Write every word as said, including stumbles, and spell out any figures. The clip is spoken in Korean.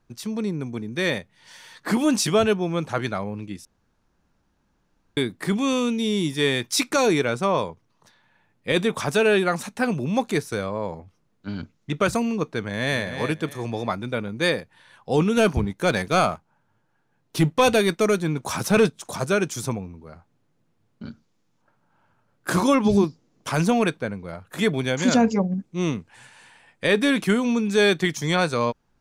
친분이 있는 분인데 그분 집안을 보면 답이 나오는 게 있어요. 그, 그분이 이제 치과의라서 애들 과자랑 사탕을 못 먹게 했어요. 음. 이빨 썩는 것 때문에 네. 어릴 때부터 그거 먹으면 안 된다는데 어느 날 보니까 내가 길바닥에 떨어지는 과자를 과자를 주워 먹는 거야. 음. 그걸 보고 반성을 했다는 거야. 그게 뭐냐면 부작용. 음, 애들 교육 문제 되게 중요하죠.